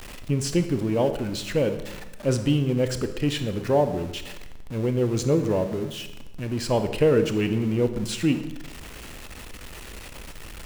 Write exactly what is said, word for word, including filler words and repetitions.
He instinctively altered his tread, as being in expectation of a drawbridge, and when there was no drawbridge, and he saw the carriage waiting in the open street,